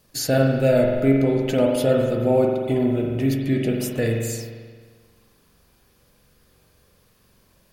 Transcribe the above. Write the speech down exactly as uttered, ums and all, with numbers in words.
Send their people to observe the void in the disputed states.